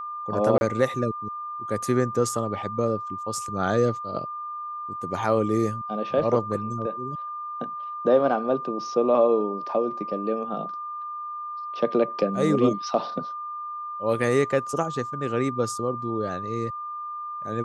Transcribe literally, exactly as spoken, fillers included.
كنا تابع اه. الرحله، وكانت في بنت اصلا انا بحبها في الفصل معايا، فكنت بحاول ايه انا شايفك اقرب منها كنت وكده. دايما عمال تبص لها وتحاول تكلمها، شكلك كان ايوه، مريب صح؟ هو كان- هي كانت صراحه شايفاني غريب، بس برضو يعني ايه، يعني